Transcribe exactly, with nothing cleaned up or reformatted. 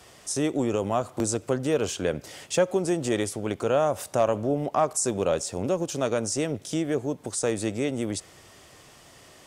Си уйрымах пызык пілдерішлі. Шак күнзенде республикара втарбум акции бұрат. Онда құчынаған зем Киеве ғұт бұқса үзеген